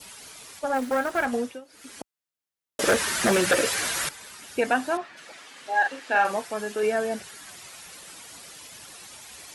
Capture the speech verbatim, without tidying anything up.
Bueno, bueno para muchos, pues no me interesa. ¿Qué pasó? Ya estábamos cuando tu día bien.